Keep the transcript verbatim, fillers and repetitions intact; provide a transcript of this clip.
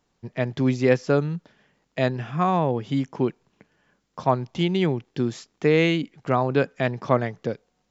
enthusiasm and how he could continue to stay grounded and connected